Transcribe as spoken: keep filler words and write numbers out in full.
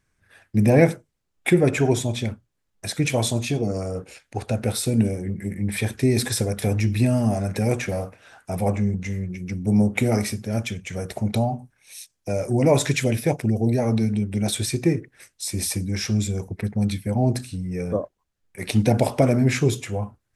Mais derrière, que vas-tu ressentir? Est-ce que tu vas ressentir euh, pour ta personne euh, une, une- une fierté? Est-ce que ça va te faire du bien à l'intérieur? Tu vas avoir du, du, du, du baume au cœur, et cetera. Tu, tu vas être content. Euh, ou alors, est-ce que tu vas le faire pour le regard de, de, de la société? C'est c'est deux choses euh, complètement différentes qui, euh, Bah, qui ne t'apportent pas la même chose, tu vois.